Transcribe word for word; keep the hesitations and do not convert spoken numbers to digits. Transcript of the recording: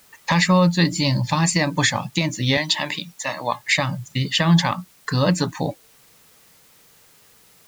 他说最近发现不少电子烟产品在网上及商场格子铺